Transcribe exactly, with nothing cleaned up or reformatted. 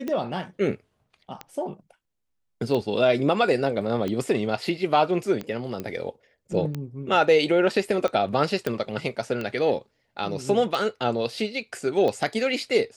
ではない。うん。あ、そうなんだ。そうそう。だから今までなんか、まあ、要するに今 シージー バージョンツーみたいなもんなんだけど、そう。うんうんうん、まあで、いろいろシステムとか、バンシステムとかも変化するんだけど、あの、うんうん、そのバン、あの シージーエックス を先取りして、